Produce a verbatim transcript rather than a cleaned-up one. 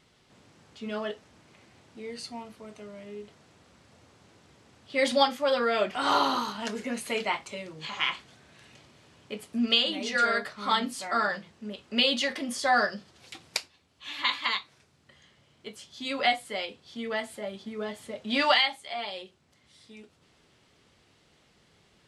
Do you know what? Here's one for the road. Here's one for the road. Oh, I was gonna say that too. It's major, major concern. Ma major concern. It's U S A. U S A. U S A. U S A. U